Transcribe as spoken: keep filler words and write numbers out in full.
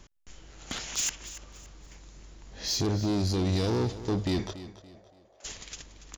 Сергей Завьялов «Побег».